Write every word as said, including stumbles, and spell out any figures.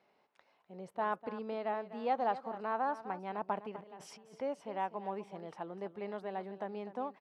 En esta primera día de las jornadas, mañana a partir de las siete, será, como dicen, el salón de plenos del Ayuntamiento